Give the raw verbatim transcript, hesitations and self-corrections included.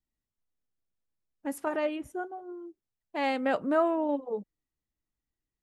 Mas fora isso, eu não. É, meu, meu.